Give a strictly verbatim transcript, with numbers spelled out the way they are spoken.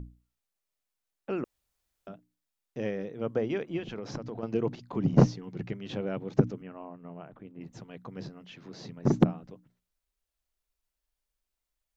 Allora, eh, vabbè, io, io c'ero stato quando ero piccolissimo perché mi ci aveva portato mio nonno, ma quindi insomma è come se non ci fossi mai stato.